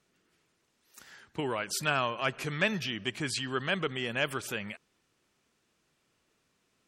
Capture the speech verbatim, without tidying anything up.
Paul writes, "Now I commend you because you remember me in everything